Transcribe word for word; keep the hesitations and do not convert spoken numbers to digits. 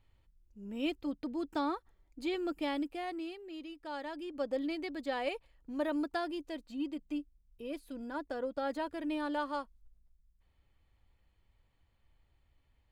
में तुत्त बुत्त आं जे मकैनिकै ने मेरी कारा गी बदलने दे बजाए मरम्मता गी तरजीह् दित्ती। एह् सुनना तरोताजा करने आह्‌ला हा।